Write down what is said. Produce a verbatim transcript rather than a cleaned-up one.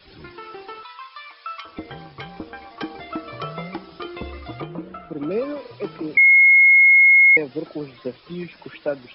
O primeiro é que tem a ver com os desafios que o Estado